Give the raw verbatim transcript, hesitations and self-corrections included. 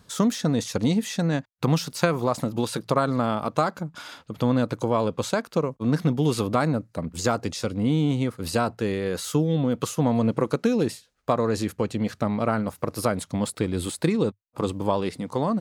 Сумщини, з Чернігівщини, тому що це, власне, була секторальна атака, тобто вони атакували по сектору, у них не було завдання там взяти Чернігів, взяти Суми, по Сумам вони прокатились, пару разів потім їх там реально в партизанському стилі зустріли, розбивали їхні колони.